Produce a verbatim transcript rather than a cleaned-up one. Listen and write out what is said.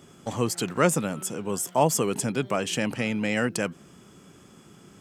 hosted residents. It was also attended by Champaign Mayor Deb